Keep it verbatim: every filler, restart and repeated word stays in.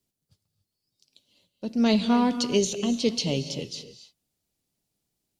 But my heart is agitated.